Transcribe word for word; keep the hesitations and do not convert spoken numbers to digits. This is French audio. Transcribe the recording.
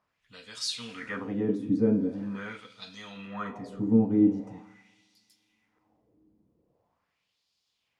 La version de Gabrielle Suzanne de Villeneuve a néanmoins été souvent rééditée.